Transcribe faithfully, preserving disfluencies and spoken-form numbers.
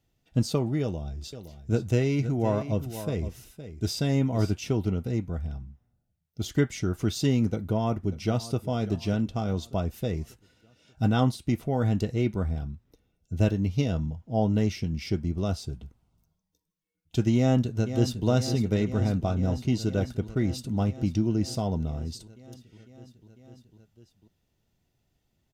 And so realize that they who are of faith, the same are the children of Abraham. The Scripture, foreseeing that God would justify the Gentiles by faith, announced beforehand to Abraham that in him all nations should be blessed, to the end that this blessing of Abraham by Melchizedek the priest might be duly solemnized,